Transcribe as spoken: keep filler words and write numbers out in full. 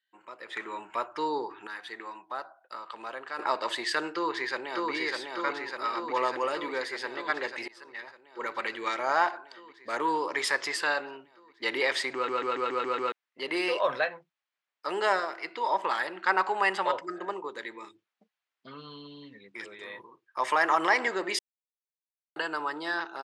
empat F C dua puluh empat tuh. Nah, F C dua puluh empat uh, kemarin kan out of season tuh, seasonnya tuh, habis, seasonnya tuh, kan season uh, bola-bola season juga seasonnya kan ganti season ya. Udah pada juara, baru reset season. Jadi F C dua puluh dua dua dua dua dua. Jadi itu online? Enggak, itu offline. Kan aku main sama oh. teman-temanku tadi, Bang. Hmm, gitu, gitu. Ya. Offline online juga bisa. Ada namanya